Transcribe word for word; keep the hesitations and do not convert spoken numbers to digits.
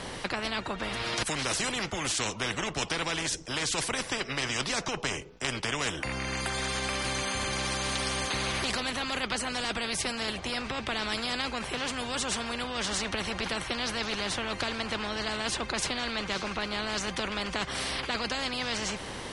La cadena COPE. Fundación Impulso del Grupo Tervalis les ofrece Mediodía COPE en Teruel. Y comenzamos repasando la previsión del tiempo para mañana, con cielos nubosos o muy nubosos y precipitaciones débiles o localmente moderadas, ocasionalmente acompañadas de tormenta. La cota de nieve se sitúa